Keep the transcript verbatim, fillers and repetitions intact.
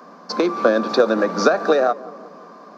escape plan to tell them exactly how